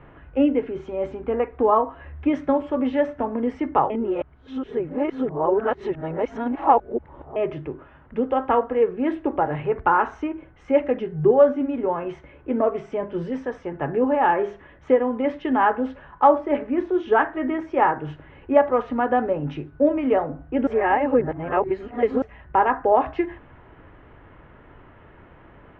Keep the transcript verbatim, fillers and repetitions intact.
em deficiência intelectual que estão sob gestão municipal. Crédito. Do total previsto para repasse, cerca de doze milhões e novecentos e sessenta mil reais serão destinados aos serviços já credenciados e aproximadamente um milhão e duzentos reais para aporte